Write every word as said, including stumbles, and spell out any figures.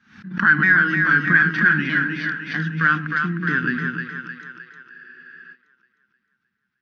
primarily by Bramptonians as Brampton Village.